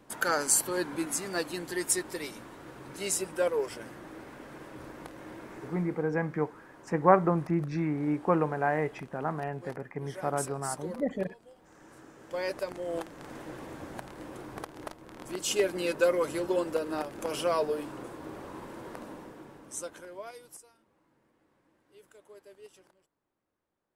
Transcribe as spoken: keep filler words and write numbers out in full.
Стоит бензин один тридцать tre, diesel дороже. Quindi per esempio se guardo un T G quello me la eccita la mente perché mi fa ragionare. Invece... Поэтому вечерние дороги Лондона, пожалуй, закрываются и в какой-то вечер